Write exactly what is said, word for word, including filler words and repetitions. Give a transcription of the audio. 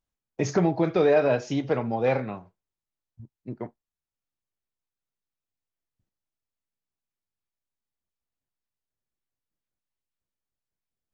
Es como un cuento de hadas, sí, pero moderno. Co-